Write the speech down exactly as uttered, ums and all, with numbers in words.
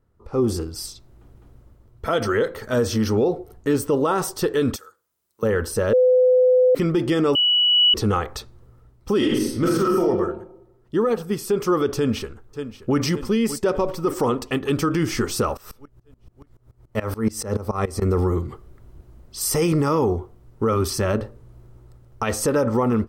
Poses. Padric, as usual, is the last to enter, Laird said. You can begin a tonight. Please, Mister Thorburn, you're at the center of attention. Would you please step up to the front and introduce yourself? Every set of eyes in the room. Say no, Rose said. I said I'd run and